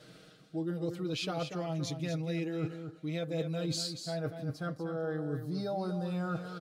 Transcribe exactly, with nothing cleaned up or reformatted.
We're going to go through the shop drawings again later. We have that nice kind of contemporary reveal in there.